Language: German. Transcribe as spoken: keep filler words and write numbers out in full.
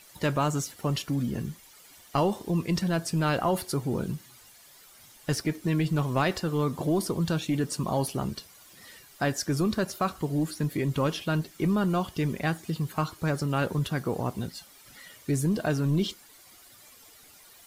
auf der Basis von Studien. Auch um international aufzuholen. Es gibt nämlich noch weitere große Unterschiede zum Ausland. Als Gesundheitsfachberuf sind wir in Deutschland immer noch dem ärztlichen Fachpersonal untergeordnet. Wir sind also nicht